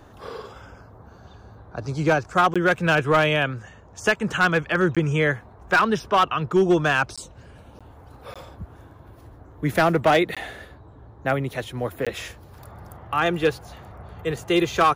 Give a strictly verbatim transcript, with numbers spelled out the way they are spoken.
I think you guys probably recognize where I am. Second time I've ever been here. Found this spot on Google Maps. We found a bite. Now we need to catch some more fish. I am just in a state of shock.